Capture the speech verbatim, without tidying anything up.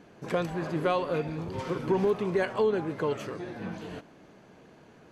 Countries develop, um, promoting their own agriculture.